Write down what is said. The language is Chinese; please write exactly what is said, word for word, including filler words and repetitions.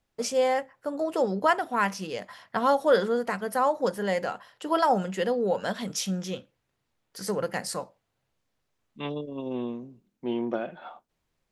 一些跟工作无关的话题，然后或者说是打个招呼之类的，就会让我们觉得我们很亲近，这是我的感受。嗯，明白。